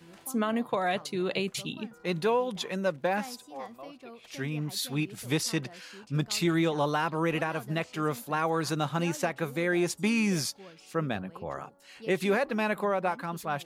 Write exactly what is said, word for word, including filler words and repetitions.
It's Manukora to a T. Indulge in the best or most extreme, sweet, viscid material elaborated out of nectar of flowers and the honey sac of various bees from Manukora. If you head to manukora.com slash